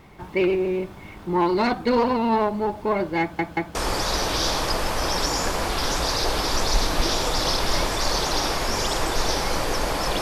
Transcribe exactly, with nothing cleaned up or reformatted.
Ти молодому козаку.